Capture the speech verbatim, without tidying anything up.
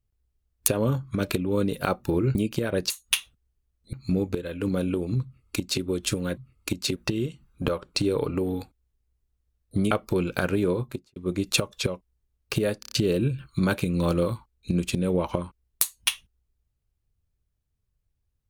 Cawa ma kilwongo ni apple, nyig yat mubedo alum alum kicibo cunga kicibti dok tye olu. Nyig apple aryo kicibogi cok cok ki acel ma kingolo nucune woko.